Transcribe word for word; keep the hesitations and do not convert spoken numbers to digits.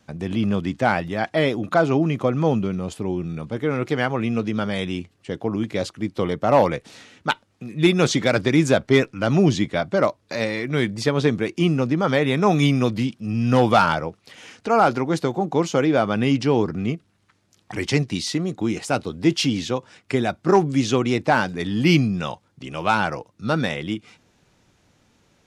dell'inno d'Italia, è un caso unico al mondo il nostro inno, perché noi lo chiamiamo l'inno di Mameli, cioè colui che ha scritto le parole. Ma l'inno si caratterizza per la musica, però eh, noi diciamo sempre inno di Mameli e non inno di Novaro. Tra l'altro questo concorso arrivava nei giorni recentissimi in cui è stato deciso che la provvisorietà dell'inno di Novaro Mameli